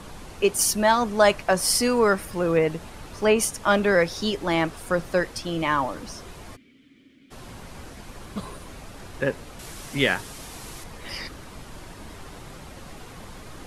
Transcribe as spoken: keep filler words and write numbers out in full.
It smelled like a sewer fluid placed under a heat lamp for thirteen hours. That, yeah.